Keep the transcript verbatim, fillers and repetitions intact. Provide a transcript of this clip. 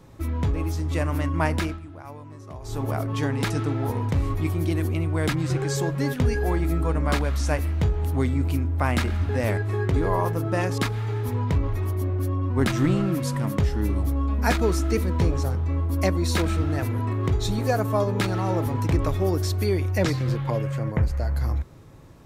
Ladies and gentlemen, my debut album is also out, Journey to the World. You can get it anywhere music is sold digitally, or you can go to my website where you can find it there. You're all the best. Where dreams come true. I post different things on every social network, so you gotta follow me on all of them to get the whole experience. Everything's at paul the trombonist dot com.